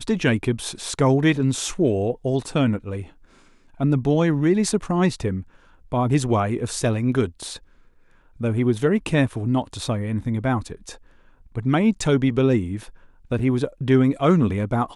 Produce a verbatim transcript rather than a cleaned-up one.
Mister Jacobs scolded and swore alternately, and the boy really surprised him by his way of selling goods, though he was very careful not to say anything about it, but made Toby believe that he was doing only about